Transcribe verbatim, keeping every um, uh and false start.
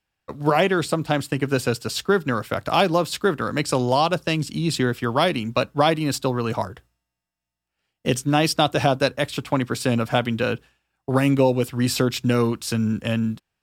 Writers sometimes think of this as the Scrivener effect. I love Scrivener. It makes a lot of things easier if you're writing, but writing is still really hard. It's nice not to have that extra twenty percent of having to wrangle with research notes and, and